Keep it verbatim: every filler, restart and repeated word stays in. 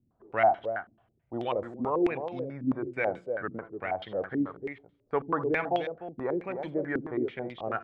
Crash. We want a slow and easy descent to prevent crashing our patient. So for example, the N-Clinic will give you a patient on an